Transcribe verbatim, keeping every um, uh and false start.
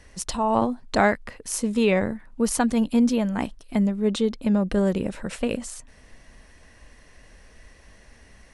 He was tall, dark, severe, with something Indian-like in the rigid immobility of her face.